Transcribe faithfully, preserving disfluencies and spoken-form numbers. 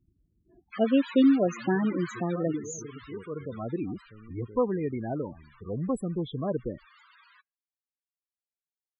Everything was done in silence. குழந்தை மாதிரி எப்ப விளையாடினாலும் ரொம்ப சந்தோஷமா இருப்பேன்.